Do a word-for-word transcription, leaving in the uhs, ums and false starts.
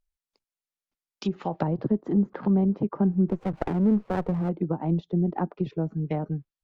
Die Vorbeitrittsinstrumente konnten bis auf einen Vorbehalt übereinstimmend abgeschlossen werden.